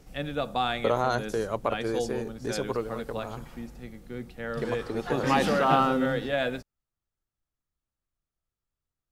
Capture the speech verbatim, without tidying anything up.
Ended up buying it from this nice old woman who said it was part of the collection. Please take a good care of it. My son. Yeah, this